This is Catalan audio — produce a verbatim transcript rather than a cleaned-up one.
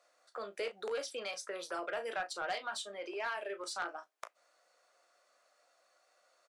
Conté dues finestres d'obra de rajola i maçoneria arrebossada.